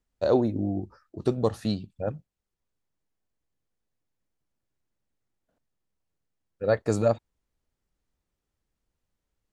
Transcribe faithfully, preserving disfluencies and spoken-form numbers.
قوي و... وتكبر فيه، فاهم؟ تركز بقى.